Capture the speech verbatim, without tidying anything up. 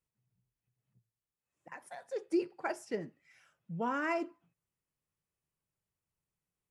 That's, that's a deep question. Why